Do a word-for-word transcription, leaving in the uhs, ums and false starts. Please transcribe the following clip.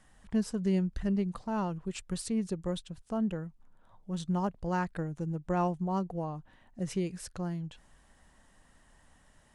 The of the impending cloud which precedes a burst of thunder was not blacker than the brow of Magua as he exclaimed,